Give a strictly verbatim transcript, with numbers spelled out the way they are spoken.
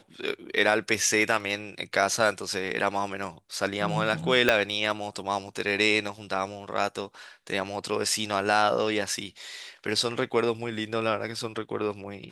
eh, era el P C también en casa, entonces era más o menos, salíamos de la Ujú. escuela, veníamos, tomábamos tereré, nos juntábamos un rato, teníamos otro vecino al lado y así. Pero son recuerdos muy lindos, la verdad que son recuerdos muy